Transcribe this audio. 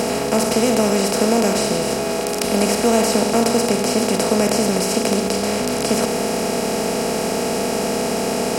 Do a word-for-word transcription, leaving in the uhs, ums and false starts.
inspirée d'enregistrements d'archives. Une exploration introspective du traumatisme cyclique qui